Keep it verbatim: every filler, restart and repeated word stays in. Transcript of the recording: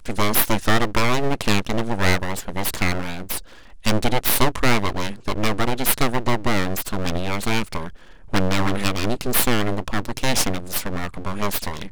For this, they thought of burying the captain of the robbers with his comrades, and did it so privately that nobody discovered their bones till many years after, when no one had any concern in the publication of this remarkable history.